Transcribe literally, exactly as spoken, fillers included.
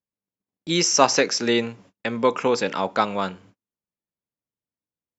East Sussex Lane Amber Close and Hougang One